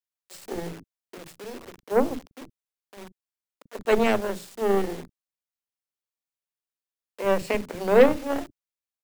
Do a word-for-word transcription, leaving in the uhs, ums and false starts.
apanhava-se, era sempre noiva,